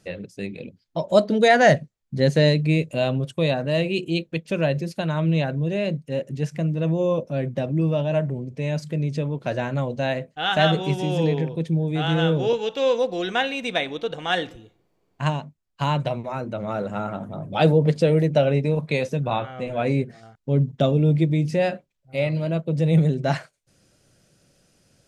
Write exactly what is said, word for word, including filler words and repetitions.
यार सही कह रहे हो। और, और तुमको याद है जैसे कि अ, मुझको याद है कि एक पिक्चर आई थी, उसका नाम नहीं याद मुझे, अ, जिसके अंदर वो डब्लू वगैरह ढूंढते हैं, उसके नीचे वो खजाना होता है। हाँ हाँ, शायद वो इसी से रिलेटेड वो कुछ मूवी हाँ थी हाँ, वो। वो वो तो वो गोलमाल नहीं थी भाई, वो तो धमाल थी। हाँ हाँ, धमाल धमाल, हाँ हाँ हाँ भाई, वो पिक्चर बड़ी तगड़ी थी। वो कैसे हाँ भागते हैं भाई भाई, हाँ। वो डब्लू के पीछे, हाँ एंड में ना कुछ नहीं मिलता।